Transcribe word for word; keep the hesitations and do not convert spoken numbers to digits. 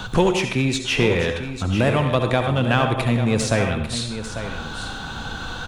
Portuguese cheered, and led on by the governor now became the assailants.